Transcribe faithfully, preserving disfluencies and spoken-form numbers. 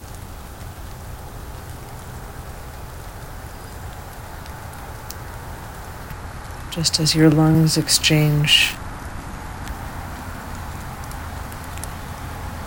Just as your lungs exchange